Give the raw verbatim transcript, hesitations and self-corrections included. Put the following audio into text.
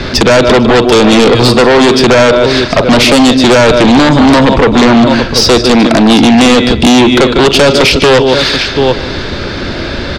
теряют работу, они здоровье теряют, отношения теряют, и много-много проблем с этим они имеют. И как получается, что